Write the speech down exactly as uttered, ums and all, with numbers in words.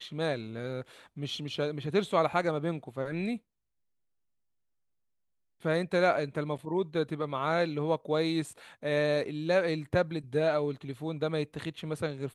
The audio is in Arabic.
شمال، آه، مش مش ه- مش هترسوا على حاجه ما بينكم، فاهمني؟ فانت لا، انت المفروض تبقى معاه اللي هو كويس. آه، اللا- التابلت ده او التليفون ده ما يتاخدش مثلا غير